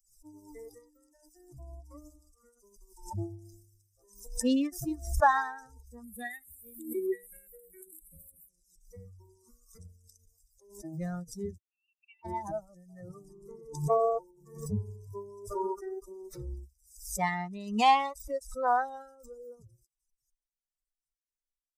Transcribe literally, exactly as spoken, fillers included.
If you find somebody new, don't you out know, shining at the club alone,